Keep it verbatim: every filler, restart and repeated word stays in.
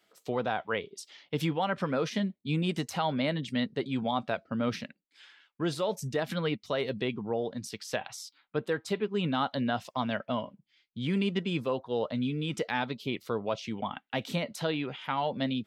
for that raise. If you want a promotion, you need to tell management that you want that promotion. Results definitely play a big role in success, but they're typically not enough on their own. You need to be vocal and you need to advocate for what you want. I can't tell you how many